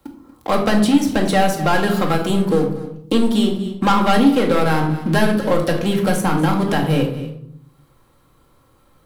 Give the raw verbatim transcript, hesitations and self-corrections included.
اور پچیس پچاس بالغ خواتین کو ان کی ماہواری کے دوران درد اور تکلیف کا سامنا ہوتا ہے۔